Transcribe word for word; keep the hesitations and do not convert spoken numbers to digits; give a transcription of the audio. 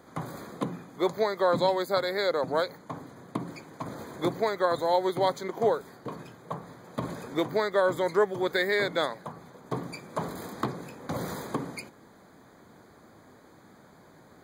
Good point guards always have their head up, right? Good point guards are always watching the court. Good point guards don't dribble with their head down.